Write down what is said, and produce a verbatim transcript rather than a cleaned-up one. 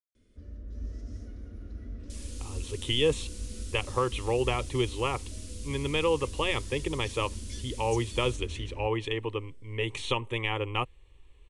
Uh, Zacchaeus, that Hurts rolled out to his left. And in the middle of the play, I'm thinking to myself, he always does this. He's always able to make something out of nothing.